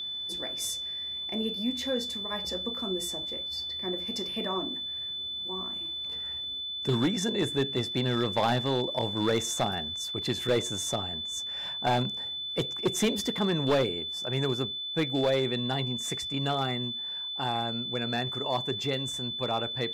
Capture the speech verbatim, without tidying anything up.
race, and yet you chose to write a book on this subject, to kind of hit it head on. Why? The reason is that there's been a revival of race science, which is racist science. Um, it, it seems to come in waves. I mean, there was a big wave in nineteen sixty-nine um, when a man called Arthur Jensen put out a paper